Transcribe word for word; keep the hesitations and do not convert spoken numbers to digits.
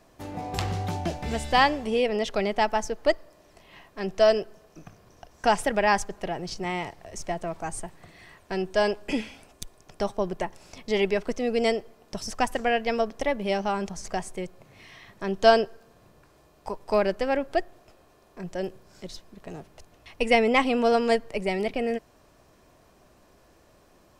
Bastan di mana sekolahnya tak pas upet, anton klaster beras beteran, istilahnya sepuluh kelas. Anton toh poluta. Jadi biar aku tu mingguan toh sus klaster beras jam beteran, biar orang toh sus klaster. Anton korate baru upet, anton harus berkenal upet. Examiner yang belum mat, examiner kan